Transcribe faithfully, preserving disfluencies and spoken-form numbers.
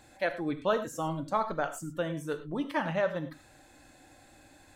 after we play the song and talk about some things that we kind of have in